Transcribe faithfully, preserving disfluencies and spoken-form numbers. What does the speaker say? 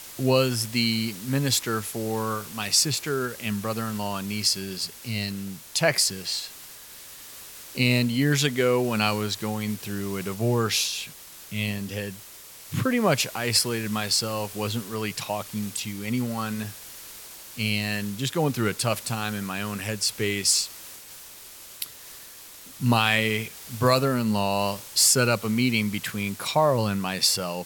was the minister for my sister and brother-in-law and nieces in Texas. And years ago when I was going through a divorce and had pretty much isolated myself, wasn't really talking to anyone, and just going through a tough time in my own headspace, my brother-in-law set up a meeting between Carl and myself